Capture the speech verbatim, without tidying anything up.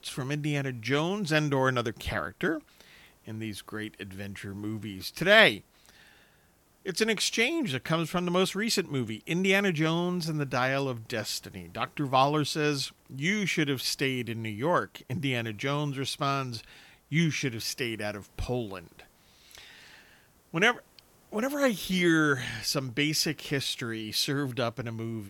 from Indiana Jones and or another character in these great adventure movies. Today, it's an exchange that comes from the most recent movie, Indiana Jones and the Dial of Destiny. Doctor Voller says, "You should have stayed in New York." Indiana Jones responds, "You should have stayed out of Poland." Whenever, whenever I hear some basic history served up in a movie,